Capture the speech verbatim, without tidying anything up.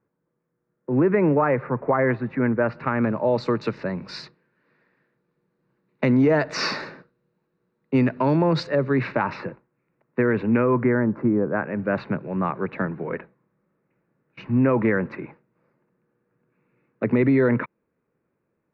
Living life requires that you invest time in all sorts of things. And yet, in almost every facet, there is no guarantee that that investment will not return void. There's no guarantee. Like maybe you're in